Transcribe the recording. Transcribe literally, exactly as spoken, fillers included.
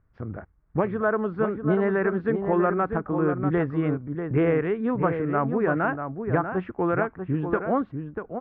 Bacılarımızın, ninelerimizin kollarına takılı bileziğin değeri yılbaşından bu yana yaklaşık olarak yüzde on